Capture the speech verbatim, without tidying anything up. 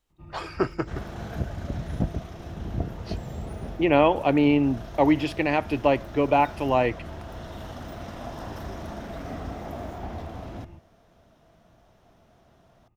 You know, I mean, are we just gonna have to, like, go back to, like